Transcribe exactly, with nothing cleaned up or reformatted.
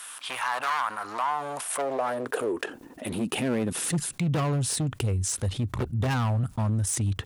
He had on a long fur-lined coat, and he carried a fifty dollar suitcase that he put down on the seat.